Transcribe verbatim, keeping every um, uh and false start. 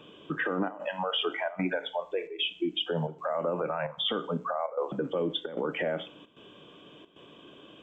for turnout in Mercer County. That's one thing they should be extremely proud of, and I am certainly proud of the votes that were cast